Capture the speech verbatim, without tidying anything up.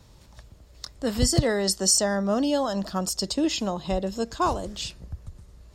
The Visitor is the ceremonial and constitutional head of the college.